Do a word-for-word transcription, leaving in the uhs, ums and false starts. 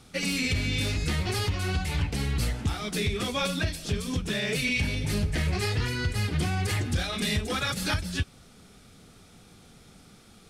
I'll be over late today. Tell me what I've got to